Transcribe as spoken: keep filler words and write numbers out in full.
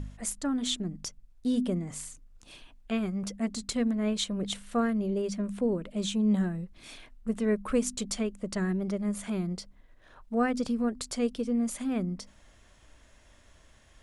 astonishment, eagerness, and a determination which finally led him forward, as you know, with the request to take the diamond in his hand. Why did he want to take it in his hand?